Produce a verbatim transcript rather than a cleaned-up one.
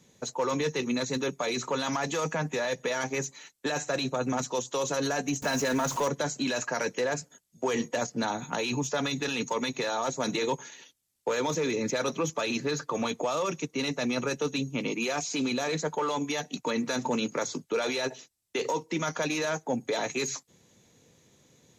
Colombia termina siendo el país con la mayor cantidad de peajes, las tarifas más costosas, las distancias más cortas y las carreteras vueltas nada. Ahí justamente en el informe que daba Juan Diego podemos evidenciar otros países como Ecuador, que tienen también retos de ingeniería similares a Colombia y cuentan con infraestructura vial de óptima calidad, con peajes